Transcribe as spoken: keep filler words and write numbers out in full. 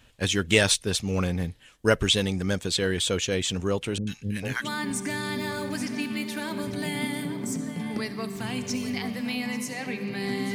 as your guest this morning and representing the Memphis Area Association of Realtors. Once Ghana was a deeply troubled land, with both fighting and the military men.